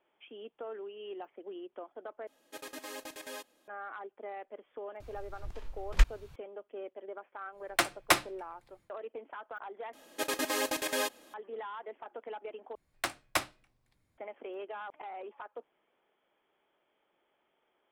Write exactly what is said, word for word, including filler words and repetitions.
uscito, lui l'ha seguito. Dopo altre persone che l'avevano soccorso dicendo che perdeva sangue, era stato accoltellato. Ho ripensato al gesto, al di là del fatto che l'abbia rincorso, se ne frega, eh, il fatto